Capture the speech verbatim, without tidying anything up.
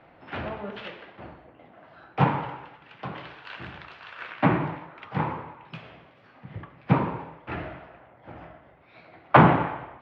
Almost it.